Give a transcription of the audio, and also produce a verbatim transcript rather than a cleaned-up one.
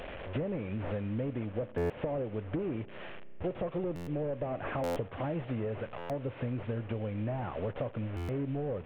Jennings and maybe what they thought it would be. We'll talk a little bit more about how surprised he is at all the things they're doing now. We're talking way more